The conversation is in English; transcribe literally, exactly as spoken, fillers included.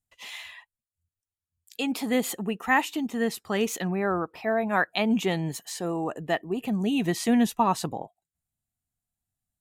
into this, we crashed into this place and we are repairing our engines so that we can leave as soon as possible.